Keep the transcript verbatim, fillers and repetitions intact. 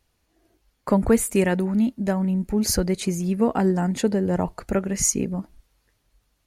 Con questi raduni dà un impulso decisivo al lancio del rock progressivo.